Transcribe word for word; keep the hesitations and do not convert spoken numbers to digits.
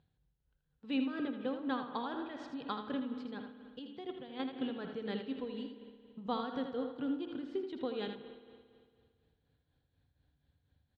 విమానంలో నా ఆరు రష్‌ని ఆక్రమించిన ఇద్దరు ప్రయాణికుల మధ్య నలిగిపోయి, బాధతో కృంగి కృశించిపోయాను.